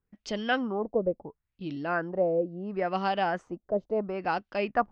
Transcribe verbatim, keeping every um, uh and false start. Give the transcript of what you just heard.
ಚೆನ್ನಾಗ್ ನೋಡ್ಕೋಬೇಕು. ಇಲ್ಲ ಅಂದ್ರೆ ಈ ವ್ಯವಹಾರ ಸಿಕ್ಕಷ್ಟೇ ಬೇಗ ಕೈ ತಪ್